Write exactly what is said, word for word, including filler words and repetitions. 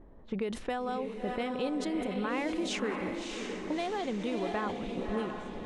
The good fellow, but them Injuns admired his shrewdness, and they let him do about what he pleased.